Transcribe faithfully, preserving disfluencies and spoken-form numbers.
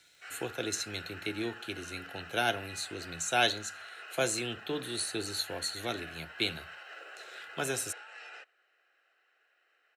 O fortalecimento interior que eles encontraram em suas mensagens faziam todos os seus esforços valerem a pena. Mas essas